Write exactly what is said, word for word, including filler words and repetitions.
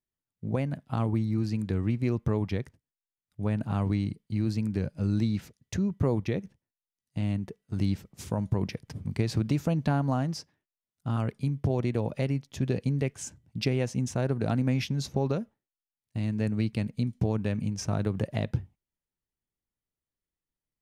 When are we using the Reveal project? When are we using the Leave To project and Leave From project? Okay, so different timelines are imported or added to the index.js inside of the animations folder, and then we can import them inside of the app.